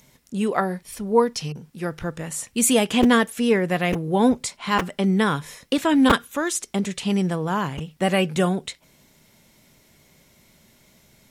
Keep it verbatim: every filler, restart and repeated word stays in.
You are thwarting your purpose. You see, I cannot fear that I won't have enough if I'm not first entertaining the lie that I don't